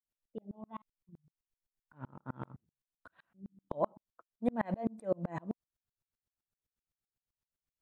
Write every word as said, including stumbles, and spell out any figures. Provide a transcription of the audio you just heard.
Piano ra. Ừm. Ờ, ờ. Ủa, nhưng mà bên trường bà hổng